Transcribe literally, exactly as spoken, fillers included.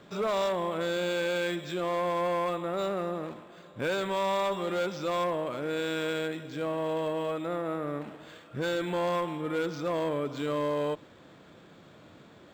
راه جانم امام رضا جانم امام رضا جان